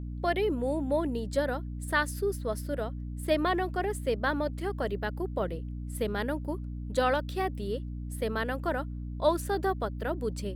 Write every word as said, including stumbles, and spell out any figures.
ପରେ ମୁଁ ମୋ ନିଜର ଶାଶୁ ଶ୍ୱଶୁର ସେମାନଙ୍କର ସେବା ମଧ୍ୟ କରିବାକୁ ପଡ଼େ, ସେମାନଙ୍କୁ ଜଳଖିଆ ଦିଏ, ସେମାନଙ୍କର ଔଷଧପତ୍ର ବୁଝେ ।